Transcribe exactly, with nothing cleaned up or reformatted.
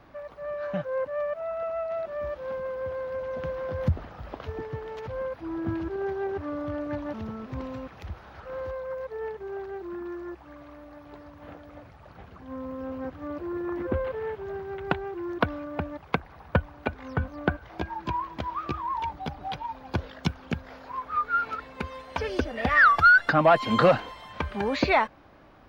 这是什么呀？康巴请客。不是，